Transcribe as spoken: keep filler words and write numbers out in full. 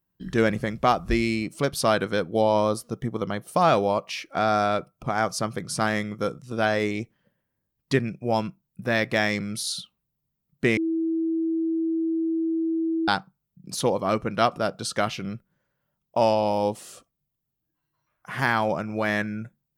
do anything. But the flip side of it was the people that made Firewatch uh, put out something saying that they didn't want their games being... That sort of opened up that discussion of how and when